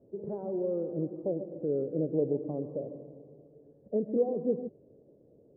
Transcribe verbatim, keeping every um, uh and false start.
power and culture in a global context. And throughout this